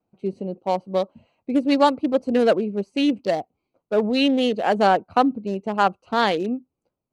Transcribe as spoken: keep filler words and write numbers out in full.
to as soon as possible, because we want people to know that we've received it. But we need, as a company, to have time